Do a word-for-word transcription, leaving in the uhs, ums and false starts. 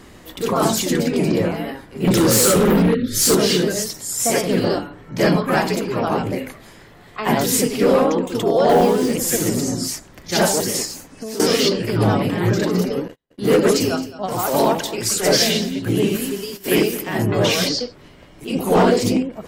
to constitute India into a sovereign, socialist, secular, democratic republic, and to secure to all its citizens justice, social, economic, and political, liberty of thought, expression, belief, faith, and worship, equality of